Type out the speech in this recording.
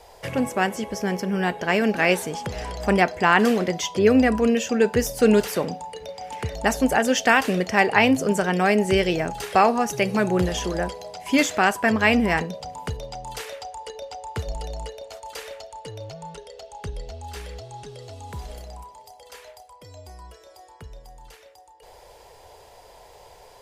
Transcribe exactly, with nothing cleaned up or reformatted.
neunzehnhundertachtundzwanzig bis neunzehnhundertdreiunddreißig, von der Planung und Entstehung der Bundesschule bis zur Nutzung. Lasst uns also starten mit Teil eins unserer neuen Serie Bauhaus Denkmal Bundesschule. Viel Spaß beim Reinhören!